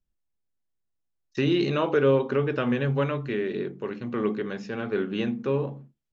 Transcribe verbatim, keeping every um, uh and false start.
Sí, no, pero creo que también es bueno que, por ejemplo, lo que mencionas del viento.